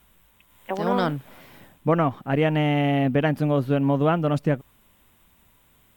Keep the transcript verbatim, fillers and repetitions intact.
Egunon. Bueno, Ariane bera entzungo zuen moduan, Donostiako